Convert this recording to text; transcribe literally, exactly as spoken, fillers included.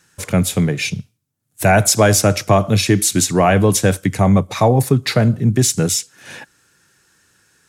of transformation. That's why such partnerships with rivals have become a powerful trend in business.